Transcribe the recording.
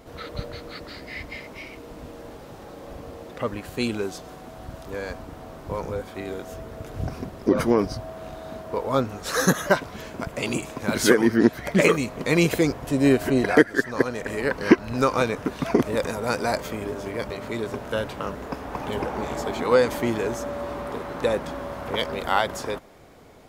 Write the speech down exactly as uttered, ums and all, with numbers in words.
Probably feelers. Yeah, won't wear feelers. Which well, ones? What ones? Any. Anything. Any. Anything to do with feelers. It's not on it. You get me? Not on it. Yeah, I don't like feelers. You get me? Feelers are dead, fam. You get me? So if you're wearing feelers, they're dead. You get me? I'd said.